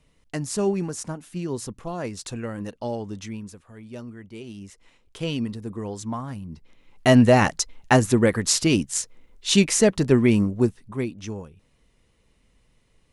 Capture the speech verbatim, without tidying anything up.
And so we must not feel surprised to learn that all the dreams of her younger days came into the girl's mind, and that, as the record states, she accepted the ring with great joy.